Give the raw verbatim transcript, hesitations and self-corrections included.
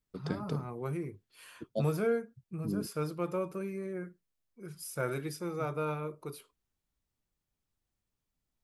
होते हैं तो। हाँ वही। मुझे मुझे सच बताओ तो ये सैलरी से ज्यादा कुछ